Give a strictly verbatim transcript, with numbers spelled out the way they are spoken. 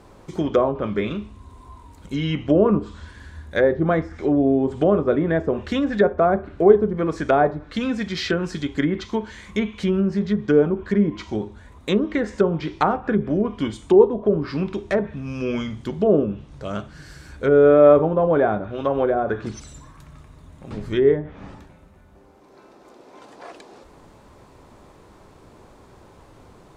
cooldown também. E bônus, é, de mais, os bônus ali, né, são quinze de ataque, oito de velocidade, quinze de chance de crítico e quinze de dano crítico. Em questão de atributos, todo o conjunto é muito bom, tá? Uh, vamos dar uma olhada, vamos dar uma olhada aqui. Vamos ver.